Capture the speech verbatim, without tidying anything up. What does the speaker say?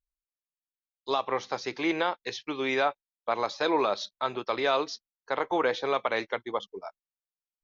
La prostaciclina és produïda per les cèl·lules endotelials que recobreixen l'aparell cardiovascular.